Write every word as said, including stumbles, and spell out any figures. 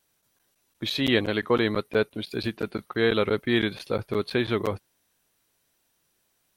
Kui siiani oli kolimata jätmist esitatud kui eelarve piiridest lähtuvat seisukohta.